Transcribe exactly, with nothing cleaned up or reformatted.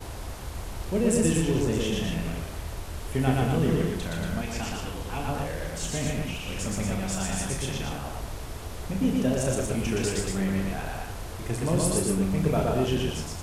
What is visualization anyway? If you're not familiar with the term, it might sound a little out there and strange, like something in a science fiction novel. Maybe it does have a futuristic framing to that, because mostly when we think about visions,